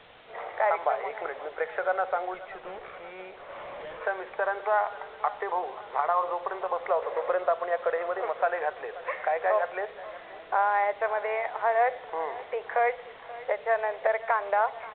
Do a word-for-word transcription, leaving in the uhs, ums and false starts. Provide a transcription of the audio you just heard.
थांबा एक मिनिट, मी प्रेक्षकांना सांगू इच्छितो की यांच्या मिस्टरांचा आत्ते भाऊ झाडावर जोपर्यंत बसला होता तोपर्यंत आपण या कढईमध्ये मसाले घातलेत. काय काय घातलेत? याच्यामध्ये हळद, तिखट, त्याच्यानंतर कांदा,